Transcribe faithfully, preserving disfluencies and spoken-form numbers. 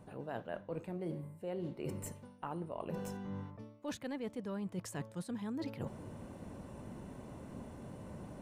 och värre, och det kan bli väldigt allvarligt. Forskarna vet idag inte exakt vad som händer i kroppen.